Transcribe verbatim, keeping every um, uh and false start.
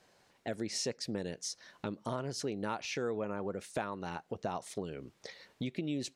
every six minutes. I'm honestly not sure when I would have found that without Flume. You can use